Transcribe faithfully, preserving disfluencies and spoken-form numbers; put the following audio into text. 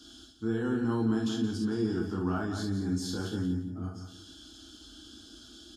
There no mention is made of the rising and setting of